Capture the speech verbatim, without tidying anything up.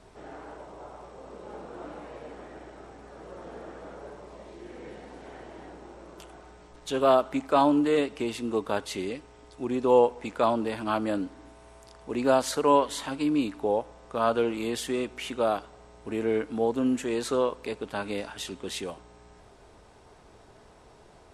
제가 빛 가운데 계신 것 같이 우리도 빛 가운데 행하면 우리가 서로 사귐이 있고 그 아들 예수의 피가 우리를 모든 죄에서 깨끗하게 하실 것이요